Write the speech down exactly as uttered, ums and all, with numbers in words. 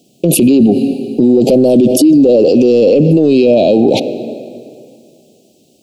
في جيبه وكان بتطيل لابنه او